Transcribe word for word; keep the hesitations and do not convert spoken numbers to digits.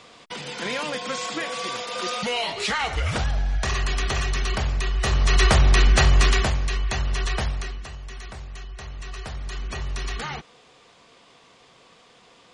And the only prescription is more cowbell.